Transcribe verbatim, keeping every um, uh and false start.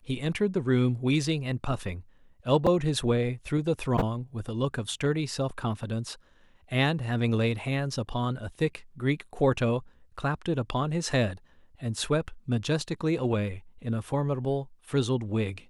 He entered the room wheezing and puffing, elbowed his way through the throng with a look of sturdy self-confidence, and, having laid hands upon a thick Greek quarto, clapped it upon his head, and swept majestically away in a formidable frizzled wig.